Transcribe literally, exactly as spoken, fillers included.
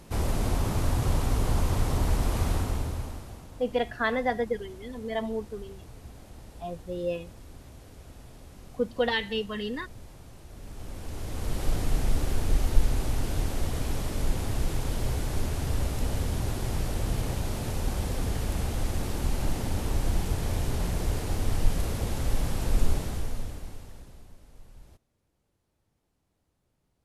नहीं, तेरा खाना ज्यादा जरूरी है ना, मेरा मूड थोड़ी नहीं ऐसे ही है। खुद को डांटनी पड़ी ना।